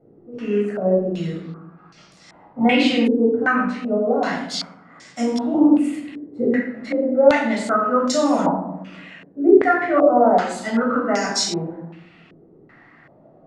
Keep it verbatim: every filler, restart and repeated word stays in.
He is over you. Nations will come to your light, and kings to, to the brightness of your dawn. Lift up your eyes and look about you.